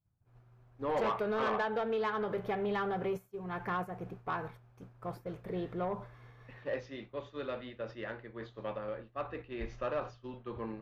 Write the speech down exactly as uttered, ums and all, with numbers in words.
No, certo, ma, non no. andando a Milano, perché a Milano avresti una casa che ti, ti costa il triplo. Eh sì, il costo della vita, sì, anche questo. Vada. Il fatto è che stare al sud con